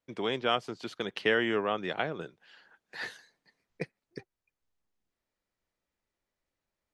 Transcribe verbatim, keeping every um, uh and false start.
Dwayne Johnson's just going to carry you around the island.